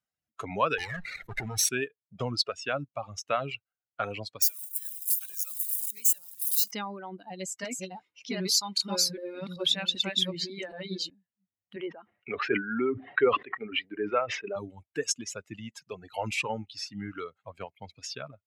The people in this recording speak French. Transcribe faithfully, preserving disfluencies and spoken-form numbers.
comme moi d'ailleurs, ont commencé dans le spatial par un stage à l'Agence spatiale européenne, à l'E S A. Oui, c'est vrai. J'étais en Hollande, à l'Estec, qui est le centre de recherche et technologie de l'E S A. Donc c'est le cœur technologique de l'E S A, c'est là où on teste les satellites dans des grandes chambres qui simulent l'environnement spatial.